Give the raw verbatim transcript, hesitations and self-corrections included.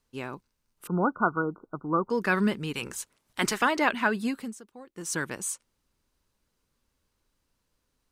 For more coverage of local government meetings and to find out how you can support this service.